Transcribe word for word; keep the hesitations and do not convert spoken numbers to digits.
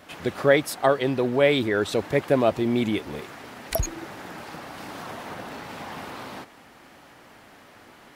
The crates are in the way here, so pick them up immediately.